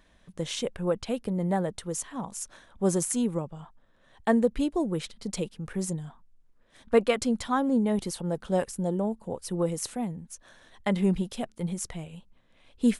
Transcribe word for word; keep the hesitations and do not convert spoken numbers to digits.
The ship who had taken Ninella to his house was a sea robber, and the people wished to take him prisoner. But getting timely notice from the clerks in the law courts who were his friends, and whom he kept in his pay, he